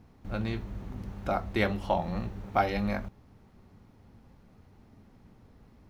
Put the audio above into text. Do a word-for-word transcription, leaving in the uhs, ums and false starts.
อันนี้เตรียมของไปยังเนี่ย